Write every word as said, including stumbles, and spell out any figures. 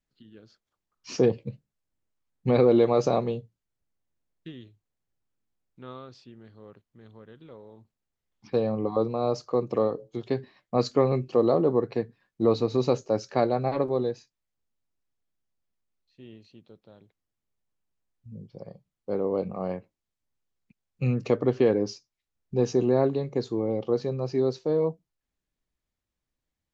Quillas. Sí, me duele más a mí. Sí, no, sí, mejor, mejor el lobo. Sí, un lobo es más, contro- es que más controlable porque los osos hasta escalan árboles. Sí, sí, total. Sí, pero bueno, a ver. Mm, ¿Qué prefieres? ¿Decirle a alguien que su bebé recién nacido es feo